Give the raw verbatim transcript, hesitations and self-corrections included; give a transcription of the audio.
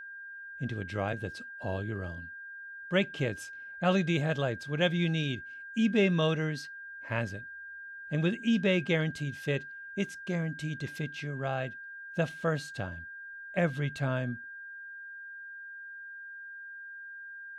into a drive that's all your own. Brake kits, L E D headlights, whatever you need, eBay Motors has it. And with eBay Guaranteed Fit, it's guaranteed to fit your ride the first time, every time.